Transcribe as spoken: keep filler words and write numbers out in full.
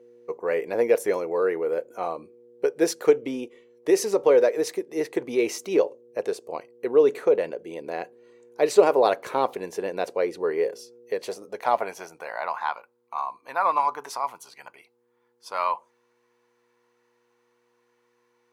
great. And I think that's the only worry with it. Um, but this could be, this is a player that, this could, this could be a steal at this point. It really could end up being that. I just don't have a lot of confidence in it, and that's why he's where he is. It's just, the confidence isn't there. I don't have it. Um, and I don't know how good this offense is going to be. So,